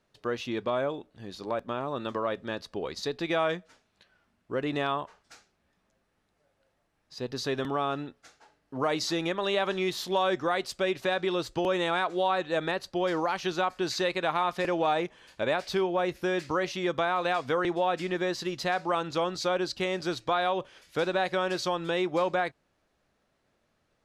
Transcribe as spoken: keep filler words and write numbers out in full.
Brescia Bale, who's the late male, and number eight, Matt's Boy. Set to go. Ready now. Set to see them run. Racing, Emily Avenue slow, great speed, Fabulous Boy. Now out wide, uh, Matt's Boy rushes up to second, a half head away. About two away, third, Brescia Bale. Out very wide, University Tab runs on. So does Kansas Bale. Further back, Onus on Me. Well back.